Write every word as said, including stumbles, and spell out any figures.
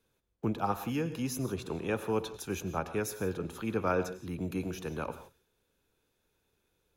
Und A vier Gießen Richtung Erfurt, zwischen Bad Hersfeld und Friedewald liegen Gegenstände auf.